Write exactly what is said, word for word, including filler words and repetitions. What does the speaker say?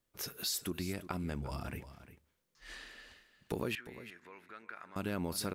Studie a memoáry. Považuji Wolfganga Amadea Mozarta